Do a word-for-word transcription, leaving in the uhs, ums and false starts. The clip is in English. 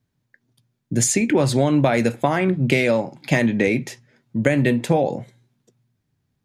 The seat was won by the Fine Gael candidate Brendan Toal.